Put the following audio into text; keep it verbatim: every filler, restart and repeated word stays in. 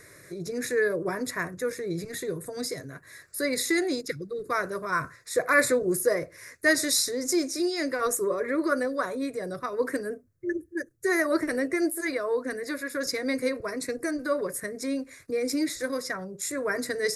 已经是晚产，就是已经是有风险的。所以生理角度化的话是二十五岁，但是实际经验告诉我，如果能晚一点的话，我可能更自对我可能更自由，我可能就是说前面可以完成更多我曾经年轻时候想去完成的。